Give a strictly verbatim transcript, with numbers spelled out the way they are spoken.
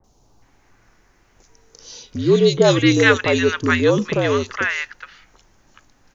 Юлия Гаврилина поет миллион проектов.